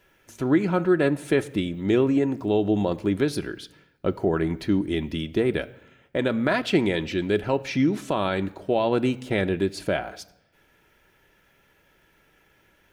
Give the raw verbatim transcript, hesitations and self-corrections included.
three hundred fifty million global monthly visitors, according to Indeed data, and a matching engine that helps you find quality candidates fast.